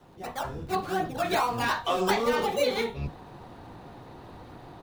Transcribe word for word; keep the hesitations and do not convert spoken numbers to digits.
ก็เพื่อนก็ยอมนะแต่งงานกับพี่